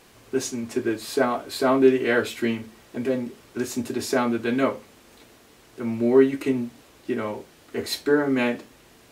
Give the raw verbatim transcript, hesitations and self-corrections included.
listen to the sound, sound of the airstream, and then listen to the sound of the note. The more you can, you know, experiment